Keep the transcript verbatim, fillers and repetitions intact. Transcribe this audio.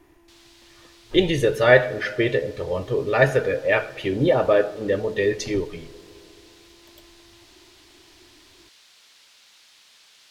In dieser Zeit und später in Toronto leistete er Pionierarbeit in der Modelltheorie.